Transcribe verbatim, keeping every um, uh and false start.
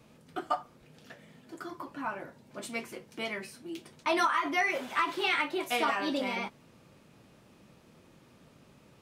The cocoa powder, which makes it bittersweet. I know. I there. I can't. I can't stop eating it.